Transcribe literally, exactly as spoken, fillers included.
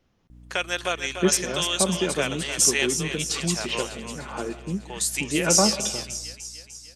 Carne al barril, más que Bisher todo es haben sie como aber nicht carne, die cerdo y beruhigenden chicharrón, Zusicherungen erhalten, con die sie costillas erwartet haben.